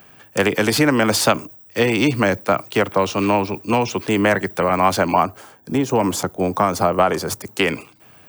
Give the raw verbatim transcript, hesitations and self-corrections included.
Eli, eli siinä mielessä ei ihme, että kiertotalous on noussut, noussut niin merkittävään asemaan niin Suomessa kuin kansainvälisestikin.